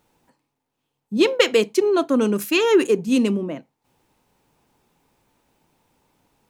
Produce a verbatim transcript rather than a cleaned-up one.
yimɓe ɓe tinnotono no feewi e diine mumen.